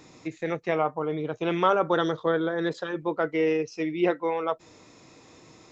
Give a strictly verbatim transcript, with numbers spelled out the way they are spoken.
dicen, hostia, la, pues, la inmigración es mala, pues era mejor en esa época que se vivía con la